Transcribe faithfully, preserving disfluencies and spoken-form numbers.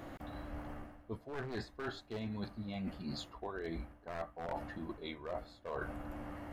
Before his first game with the Yankees, Torre got off to a rough start.